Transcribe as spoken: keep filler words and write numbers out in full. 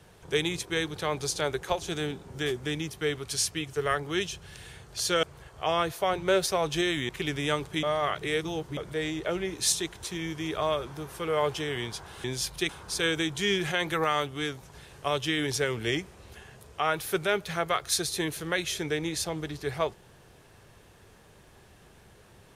They need to be able to understand the culture, they, they, they need to be able to speak the language. So I find most Algerians, particularly the young people, uh, they only stick to the, uh, the fellow Algerians. So they do hang around with Algerians only. And for them to have access to information, they need somebody to help.